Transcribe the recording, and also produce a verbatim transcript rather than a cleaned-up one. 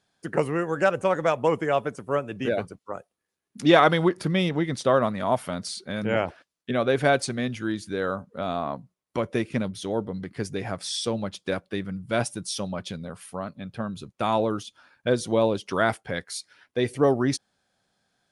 because we, we're got to talk about both the offensive front and the defensive yeah. front. Yeah, I mean, we, to me, we can start on the offense, and yeah. you know they've had some injuries there, uh, but they can absorb them because they have so much depth. They've invested so much in their front in terms of dollars as well as draft picks. They throw resources